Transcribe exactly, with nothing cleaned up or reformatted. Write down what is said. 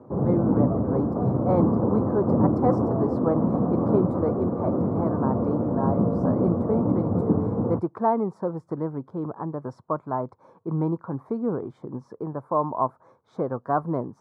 very rapid rate, and we could attest to this when it came to the impact it had on our daily lives. In twenty twenty-two, the decline in service delivery came under the spotlight in many configurations in the form of shadow governance.